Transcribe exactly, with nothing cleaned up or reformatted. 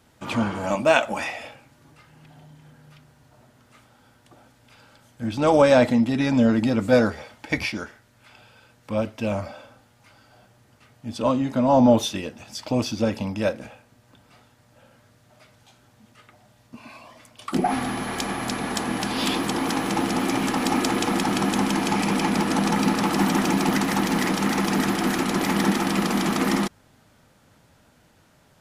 Turn it around that way. There's no way I can get in there to get a better picture, but uh, it's all, you can almost see it, as close as I can get.